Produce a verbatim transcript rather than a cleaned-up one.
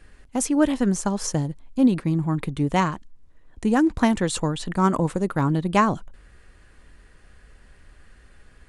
As he would have himself said, any greenhorn could do that. The young planter's horse had gone over the ground at a gallop.